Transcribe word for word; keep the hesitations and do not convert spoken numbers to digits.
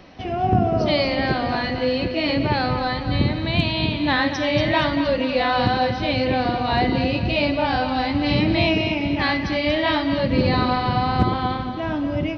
शेरवाली के भवन में नाचे लांगुरिया, शेरवाली के भवन में नाचे लांगुरिया।